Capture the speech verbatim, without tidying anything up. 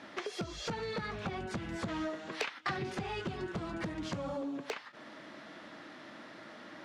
So from my head to toe, I'm taking full control.